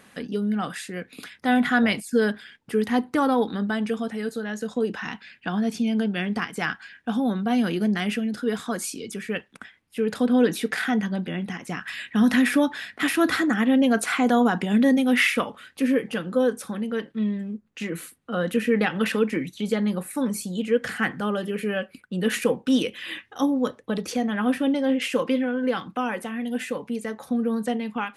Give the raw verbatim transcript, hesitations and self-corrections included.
英语老师，但是他每次就是他调到我们班之后，他就坐在最后一排，然后他天天跟别人打架，然后我们班有一个男生就特别好奇，就是就是偷偷的去看他跟别人打架，然后他说他说他拿着那个菜刀把别人的那个手，就是整个从那个嗯指呃就是两个手指之间那个缝隙一直砍到了就是你的手臂，哦我我的天呐，然后说那个手变成了两半，加上那个手臂在空中在那块